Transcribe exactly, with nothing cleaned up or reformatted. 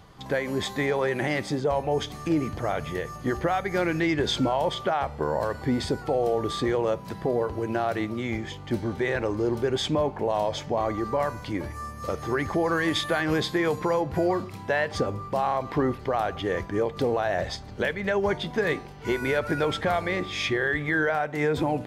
Stainless steel enhances almost any project. You're probably going to need a small stopper or a piece of foil to seal up the port when not in use to prevent a little bit of smoke loss while you're barbecuing. A three-quarter inch stainless steel probe port, that's a bomb-proof project built to last. Let me know what you think. Hit me up in those comments, share your ideas on